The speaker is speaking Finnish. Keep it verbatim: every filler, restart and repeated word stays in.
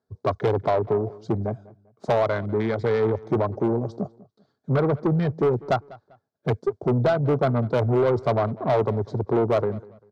mutta kertautuu sinne faarendiin ja se ei ole kivan kuulosta. Ja me ruvettiin miettimään, että, että kun Dan Dugan on tehnyt loistavan Automixer-plugarin,